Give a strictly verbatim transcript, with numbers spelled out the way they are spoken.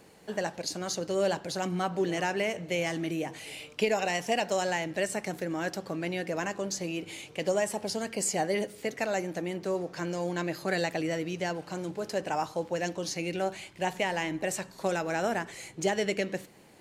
de las personas, sobre todo de las personas más vulnerables de Almería. Quiero agradecer a todas las empresas que han firmado estos convenios y que van a conseguir que todas esas personas que se acercan al ayuntamiento buscando una mejora en la calidad de vida, buscando un puesto de trabajo, puedan conseguirlo gracias a las empresas colaboradoras. Ya desde que empezó